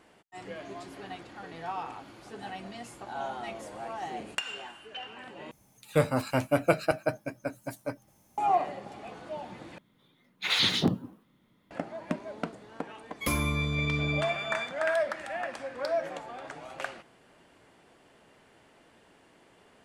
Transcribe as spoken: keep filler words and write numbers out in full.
which is when I turn it off. So then I miss the whole oh, next play.